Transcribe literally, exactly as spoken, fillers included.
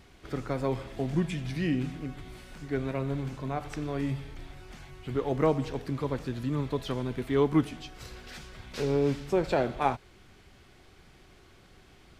który kazał obrócić drzwi generalnemu wykonawcy, no i żeby obrobić, obtynkować te drzwi, no to trzeba najpierw je obrócić. Yy, co ja chciałem? A,